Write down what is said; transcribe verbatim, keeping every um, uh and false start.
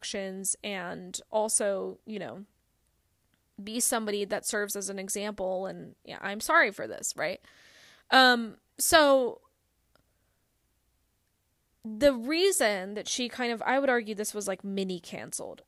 actions, and also, you know, be somebody that serves as an example. And yeah, I'm sorry for this, right? Um, so the reason that she kind of, I would argue this was like mini canceled.